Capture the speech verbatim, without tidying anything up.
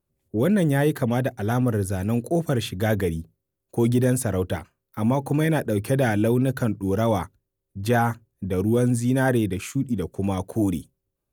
Wannan ya yi kama da alamar zanen ƙofar shiga gari ko gidan sarauta, amma kuma yana ɗauke da launukan ɗorawa, ja da ruwan zinare da shuɗi da kuma kore.